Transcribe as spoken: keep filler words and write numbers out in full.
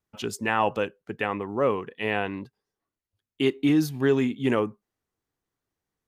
just now, but but down the road. And it is really, you know,